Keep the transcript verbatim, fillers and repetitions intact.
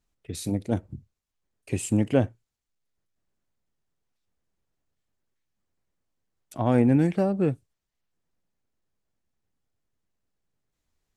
Kesinlikle. Kesinlikle. Aynen öyle abi.